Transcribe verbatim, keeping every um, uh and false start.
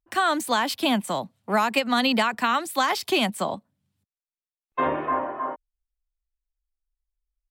com slash cancel. rocketmoney.com slash cancel.